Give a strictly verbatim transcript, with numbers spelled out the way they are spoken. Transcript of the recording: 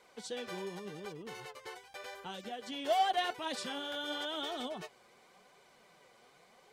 chegou. Águia de ouro é paixão.